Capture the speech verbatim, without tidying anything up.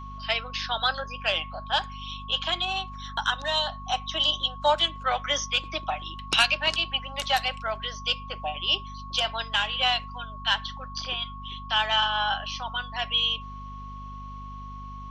এবং সমান অধিকারের কথা, এখানে আমরা অ্যাকচুয়ালি ইম্পর্টেন্ট প্রগ্রেস দেখতে পারি, ভাগে ভাগে বিভিন্ন জায়গায় প্রগ্রেস দেখতে পারি। যেমন নারীরা এখন কাজ করছেন, তারা সমানভাবে